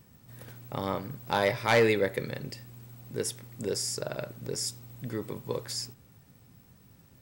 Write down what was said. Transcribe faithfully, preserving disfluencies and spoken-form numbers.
Um, I highly recommend this this uh, this group of books.